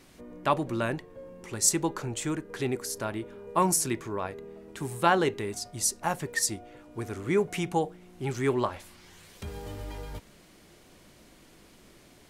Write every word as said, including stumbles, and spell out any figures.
double-blind, placebo-controlled clinical study on Sleep Ride to validate its efficacy with real people in real life.